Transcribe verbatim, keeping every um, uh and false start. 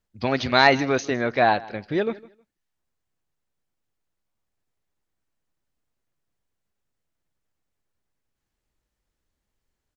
Bom demais, e você, meu cara? Tranquilo?